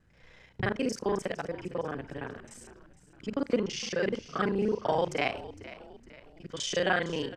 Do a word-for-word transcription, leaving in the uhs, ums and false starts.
Not these goals that other people want to put on us. People can should on you all day. People should on me